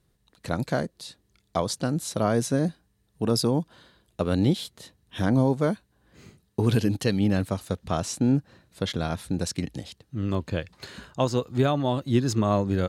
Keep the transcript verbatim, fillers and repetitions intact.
Krankheit, Auslandsreise oder so, aber nicht Hangover oder den Termin einfach verpassen, verschlafen, das gilt nicht. Okay. Also wir haben auch jedes Mal wieder